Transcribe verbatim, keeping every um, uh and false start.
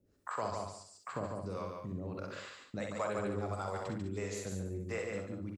cross cross the, you know, the, like whatever we have on our to-do list, and then we did, we